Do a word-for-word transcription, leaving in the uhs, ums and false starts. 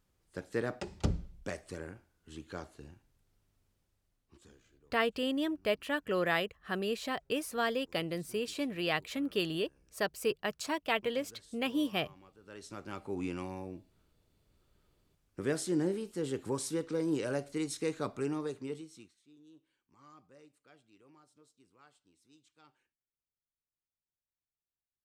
Tak तेरा Petr, říkáte? Titanium tetrachloride हमेशा इस वाले कंडेंसेशन रिएक्शन के लिए सबसे अच्छा कैटलिस्ट नहीं है। Máte tady snad nějakou jinou? No vy asi nevíte, že k osvětlení elektrických a plynových měřicích skříní má být v každé domácnosti zvláštní svíčka.